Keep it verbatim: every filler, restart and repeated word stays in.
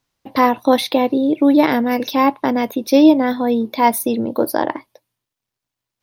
پرخاشگری روی عملکرد و نتیجهی نهایی تاثیر میگذارد.